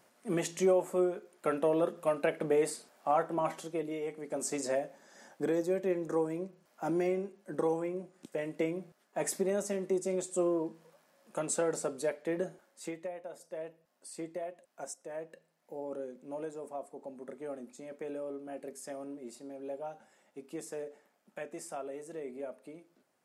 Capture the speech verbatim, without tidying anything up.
Mystery of controller contract base art master के लिए एक वैकेंसीज है। Graduate in drawing, amen drawing, painting, experience in teaching to concern subjected, CTET state CTET state और knowledge of आपको computer की होनी चाहिए। पहले और मैट्रिक सेवन इसी में मिलेगा। इक्कीस से पैंतीस साल एज रहेगी आपकी।